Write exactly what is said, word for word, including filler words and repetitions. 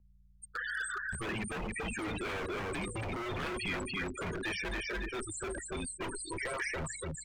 那一般根据呃呃理工科研究competition is a services services